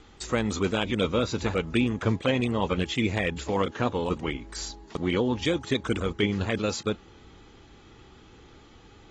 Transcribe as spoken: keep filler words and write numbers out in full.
friends with at university had been complaining of an itchy head for a couple of weeks. We all joked it could have been headless, but